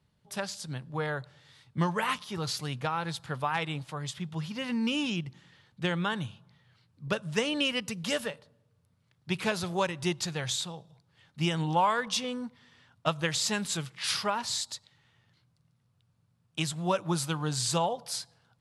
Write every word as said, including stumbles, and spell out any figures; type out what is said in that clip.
Testament where miraculously God is providing for his people. He didn't need their money, but they needed to give it because of what it did to their soul. The enlarging of their sense of trust is what was the result